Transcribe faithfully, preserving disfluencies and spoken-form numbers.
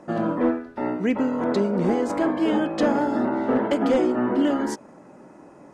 Rebooting his computer again, blues.